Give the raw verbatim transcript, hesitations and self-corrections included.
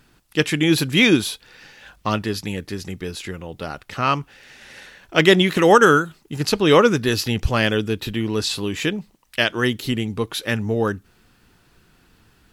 Get your news and views on Disney at Disney Biz Journal dot com. Again, you can order, you can simply order the Disney Planner, the to-do list solution, at Ray Keating Books and More